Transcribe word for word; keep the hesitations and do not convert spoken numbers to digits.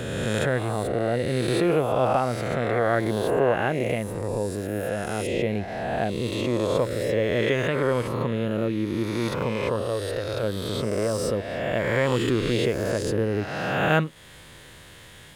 Charging Hospital. Uh, in pursuit of balance between her arguments for and against the proposals, we've uh, asked Jenny um, to do this talk today. Uh, Jenny, thank you very much for coming in. I know you've, you've agreed to come in short notice to somebody else, so uh, very much do appreciate your flexibility. Um,